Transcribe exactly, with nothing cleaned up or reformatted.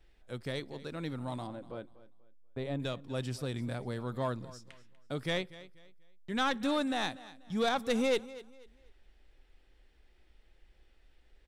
Okay, well, they don't even run on it, but they end up legislating that way regardless. Okay? You're not doing that. You have to hit